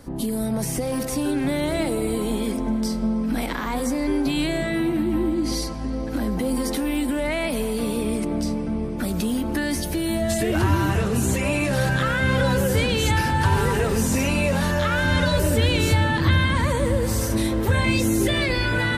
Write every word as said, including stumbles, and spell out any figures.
You are my safety net, my eyes and ears, my biggest regret, my deepest fear. Say I don't see you, I don't see you, I don't see you, I don't see us racing around.